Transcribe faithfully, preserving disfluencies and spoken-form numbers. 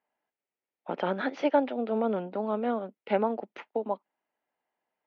맞아. 한 한 시간 정도만 운동하면 배만 고프고 막